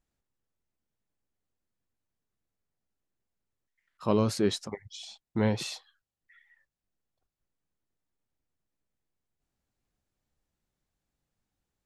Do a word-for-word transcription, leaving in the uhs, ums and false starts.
خلاص قشطة، ماشي ماشي.